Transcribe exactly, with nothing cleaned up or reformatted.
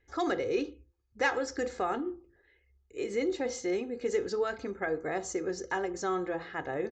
comedy. That was good fun. It's interesting because it was a work in progress. It was Alexandra Haddow.